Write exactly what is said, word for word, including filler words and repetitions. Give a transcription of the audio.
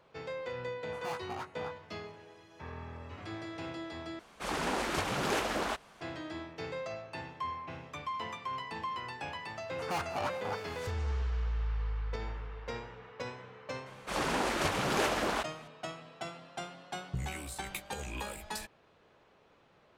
Music on light.